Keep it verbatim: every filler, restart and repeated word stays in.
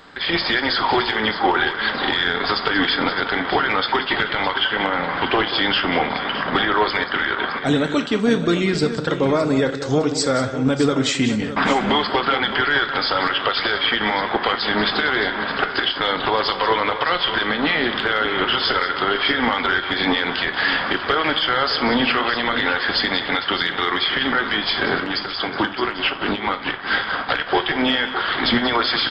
Фіст, я не сыходзіў ніколі і застаюся на гэтым полі, наколькі гэта магчыма у той ці іншы момант. Былі розныя перыяды. Але наколькі вы былі запатрабаваны як творца на Беларусьфільме? Ну, быў складаны перыяд, насамрэч, пасля фільму «Акупацыя містэрыі» практычна была забарона на працу для мяне і для рэжысэра гэтага фільма Андрэя Казіненкі. І пэўны час мы нічога не маглі на афіцыйнай кінастудыі «Беларусьфільм» рабіць, Міністэрствам культуры нічога не маглі. Але потым неяк змянілася